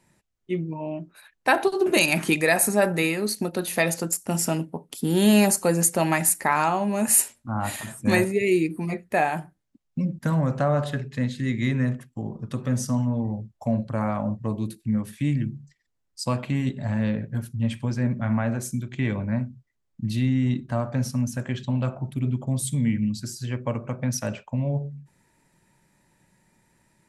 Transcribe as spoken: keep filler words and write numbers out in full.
Que bom. Tá tudo bem aqui, graças a Deus. Como eu tô de férias, tô descansando um pouquinho, as coisas estão mais calmas. Ah, tá Mas certo. e aí, como é que tá? Então, eu tava te, te te liguei, né? Tipo, eu tô pensando em comprar um produto pro meu filho, só que é, eu- minha esposa é é mais assim do que eu, né? De tava pensando nessa questão da cultura do consumismo. Não sei se você já parou para pensar de como